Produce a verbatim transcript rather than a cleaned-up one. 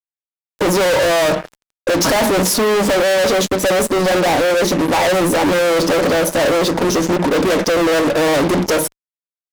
so äh, Treffen zu von irgendwelchen Spezialisten, die dann da irgendwelche Beweise sammeln. Ich denke, dass es da irgendwelche komische Flugobjekte äh, gibt, das